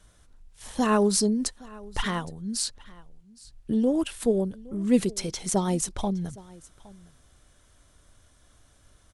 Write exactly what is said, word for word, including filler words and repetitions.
Thousand pounds? Lord Fawn riveted his eyes upon them.